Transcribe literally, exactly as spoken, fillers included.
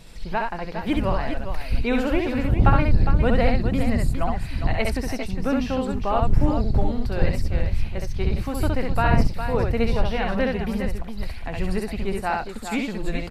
qui va avec la vie de vos rêves. Et aujourd'hui, je vais vous parler de modèle, de business plan. Est-ce que c'est une bonne chose ou pas, pour ou contre? Est-ce que, est-ce qu'il faut sauter le pas? Est-ce qu'il faut télécharger un modèle de business plan? Je vais vous expliquer ça tout de suite. Je vais vous donner